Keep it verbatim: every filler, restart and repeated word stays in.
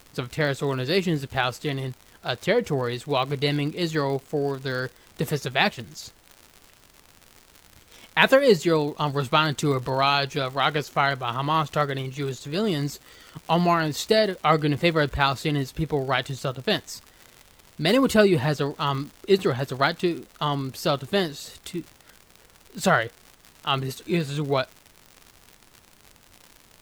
of terrorist organizations in Palestinian uh, territories while condemning Israel for their defensive actions. After Israel um, responded to a barrage of rockets fired by Hamas targeting Jewish civilians, Omar instead argued in favor of Palestinians' people's right to self-defense. Many will tell you has a um, Israel has a right to um, self-defense. To sorry, um, this, this is what